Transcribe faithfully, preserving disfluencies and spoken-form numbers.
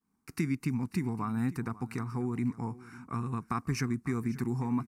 aktivity motivované, teda pokiaľ hovorím o pápežovi Piovi druhom.